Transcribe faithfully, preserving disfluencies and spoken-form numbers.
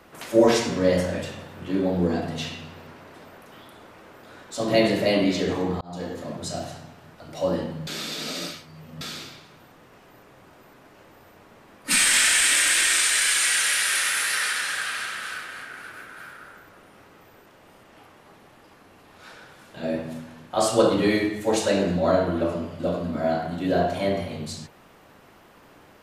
force the breath out. Do one more repetition. Sometimes I find it easier to hold my hands out in front of myself and pull in. Now, that's what you do first thing in the morning when you look in, look in the mirror, and you do that ten times.